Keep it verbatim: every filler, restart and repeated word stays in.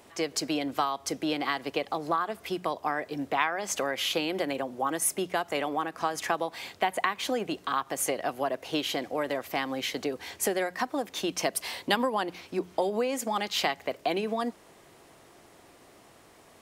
to be involved, to be an advocate. A lot of people are embarrassed or ashamed and they don't want to speak up, they don't want to cause trouble. That's actually the opposite of what a patient or their family should do. So there are a couple of key tips. Number one, you always want to check that anyone